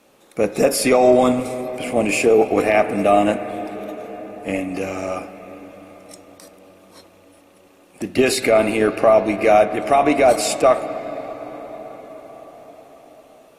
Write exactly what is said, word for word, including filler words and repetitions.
But that's the old one. Just wanted to show what happened on it. And uh, the disc on here probably got, it probably got stuck